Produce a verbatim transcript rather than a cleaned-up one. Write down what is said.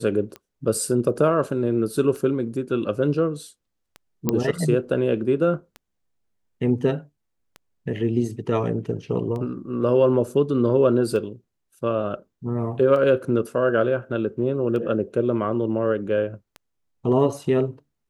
جدا. بس انت تعرف ان ينزلوا فيلم جديد للافنجرز والله. بشخصيات تانية جديدة، امتى الريليز بتاعه؟ امتى ان شاء الله؟ اللي هو المفروض ان هو نزل. فا اه، ايه رأيك نتفرج عليه احنا الاتنين ونبقى نتكلم عنه المرة الجاية؟ خلاص يلا.